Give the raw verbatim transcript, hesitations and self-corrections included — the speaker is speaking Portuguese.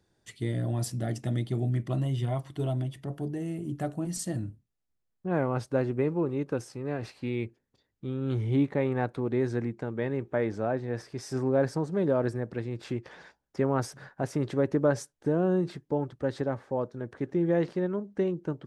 Acho que é uma cidade também que eu vou me planejar futuramente para poder estar conhecendo. É uma cidade bem bonita, assim, né? Acho que em- rica em natureza ali também, né? Em paisagem. Acho que esses lugares são os melhores, né? Pra gente ter umas. Assim, a gente vai ter bastante ponto para tirar foto, né? Porque tem viagem que né, não tem tanto